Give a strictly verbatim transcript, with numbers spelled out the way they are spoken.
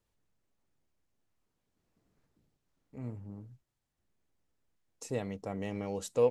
Ujú. Sí, a mí también me gustó.